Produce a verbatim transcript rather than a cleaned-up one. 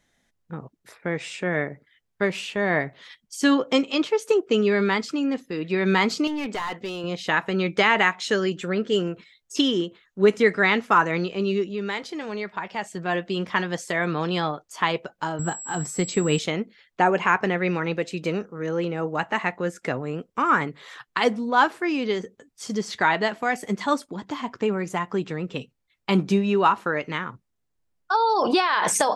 Oh, for sure. For sure. So an interesting thing, you were mentioning the food, you were mentioning your dad being a chef and your dad actually drinking tea with your grandfather. And you, and you, you mentioned in one of your podcasts about it being kind of a ceremonial type of, of situation that would happen every morning, but you didn't really know what the heck was going on. I'd love for you to, to describe that for us and tell us what the heck they were exactly drinking. And do you offer it now? Oh, yeah. So